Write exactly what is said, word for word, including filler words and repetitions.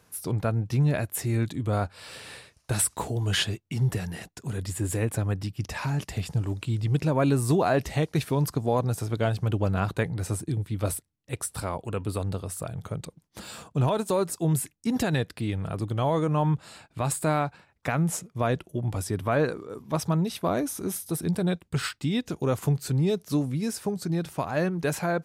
und dann Dinge erzählt über das komische Internet oder diese seltsame Digitaltechnologie, die mittlerweile so alltäglich für uns geworden ist, dass wir gar nicht mehr drüber nachdenken, dass das irgendwie was extra oder Besonderes sein könnte. Und heute soll es ums Internet gehen, also genauer genommen, was da ganz weit oben passiert, weil was man nicht weiß, ist, das Internet besteht oder funktioniert so, wie es funktioniert, vor allem deshalb,